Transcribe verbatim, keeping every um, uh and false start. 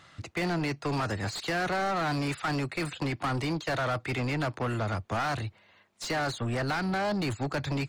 Antim-piainana eto Madagasikara raha ny faneho-kevitry ny mpandinika raharaham-pirenena Paul Rabary. Tsy azo ialana ny vokatry ny